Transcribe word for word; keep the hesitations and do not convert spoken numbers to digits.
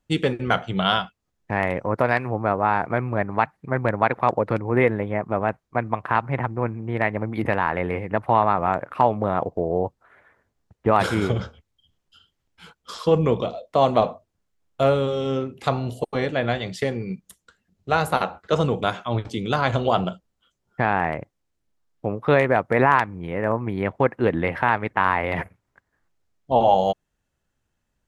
ที่เป็นแมปหิมะใช่โอ้ตอนนั้นผมแบบว่ามันเหมือนวัดมันเหมือนวัดความอดทนผู้เล่นอะไรเงี้ยแบบว่ามันบังคับให้ทำนู่นนี่นั่นยังไม่มีอิสระเลยเลยแล้วพอมาว่าเข้าเมืองโอ้โหยอดพี่โคตรหนุกอะตอนแบบเออทำเควสอะไรนะอย่างเช่นล่าสัตว์ก็สนุกนะเอาจริงๆล่าทั้งวันอะใช่ผมเคยแบบไปล่าหมีแต่ว่าหมีโคตรอืดเลยฆ่าไม่ตายอะอ๋อ